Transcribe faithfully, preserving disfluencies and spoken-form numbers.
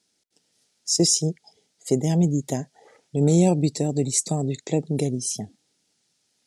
Ceci fait d'Hermedita le meilleur buteur de l'histoire du club galicien.